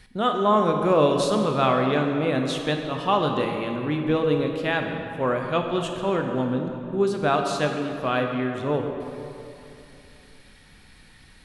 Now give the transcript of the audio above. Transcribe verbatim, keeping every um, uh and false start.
Not long ago, some of our young men spent a holiday in rebuilding a cabin for a helpless colored woman who was about seventy-five years old.